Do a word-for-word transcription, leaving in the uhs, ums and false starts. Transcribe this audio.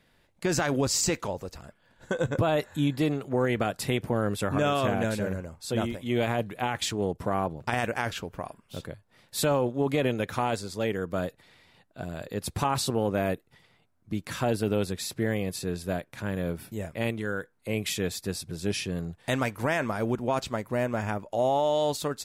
because I was sick all the time. But you didn't worry about tapeworms or heart no, attacks? No, no, no, no, no. So you, you had actual problems? I had actual problems. Okay. So we'll get into causes later, but uh, it's possible that because of those experiences, that kind of, yeah. and your anxious disposition. And my grandma, I would watch my grandma have all sorts,